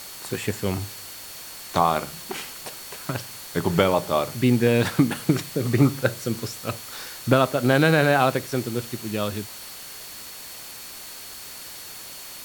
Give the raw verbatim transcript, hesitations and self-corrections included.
Což je film? Tar. Tar. Jako Bellatar. Binder, Binder jsem postavil. Bellatar, ne, ne, ne, ne, ale taky jsem ten vtip udělal, že